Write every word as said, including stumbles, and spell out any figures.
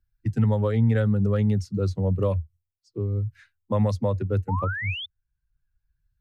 lite när man var yngre, men det var inget så där som var bra. Så mammas mat är bättre än pappas.